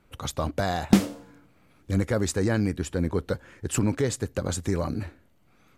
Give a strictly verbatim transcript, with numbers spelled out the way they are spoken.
kastaan päähän. Ja ne kävi sitä jännitystä, niin kuin, että, että sun on kestettävä se tilanne.